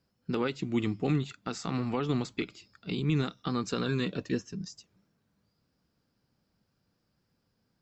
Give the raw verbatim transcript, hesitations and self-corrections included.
Давайте будем помнить о самом важном аспекте, а именно о национальной ответственности.